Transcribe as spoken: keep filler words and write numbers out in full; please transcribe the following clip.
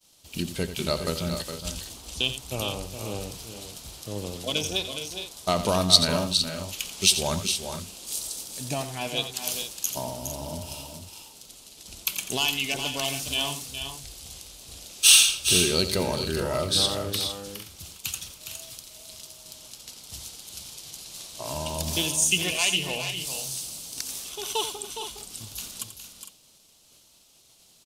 You picked it up, I think. I think. Uh, uh, uh, hold on. What is it? What is it? Uh, bronze uh, nail. Bronze nail. Just one. Just one. I don't have it. Have it. Aww. Line, you got Line, the bronze nail? No. Dude, you like go under your ass. Um. Dude, it's a secret hidey hole.